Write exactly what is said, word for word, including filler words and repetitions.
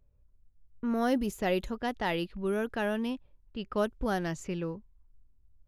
মই বিচাৰি থকা তাৰিখবোৰৰ কাৰণে টিকট পোৱা নাছিলো।